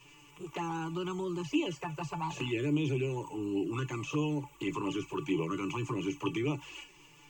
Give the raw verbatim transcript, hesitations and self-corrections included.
i que dona molt de sí els caps de setmana. Sí, era més allò, una cançó i informació esportiva, una cançó i informació esportiva.